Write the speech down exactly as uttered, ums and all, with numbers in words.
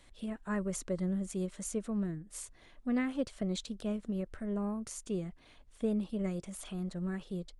Here I whispered in his ear for several minutes. When I had finished, he gave me a prolonged stare. Then he laid his hand on my head.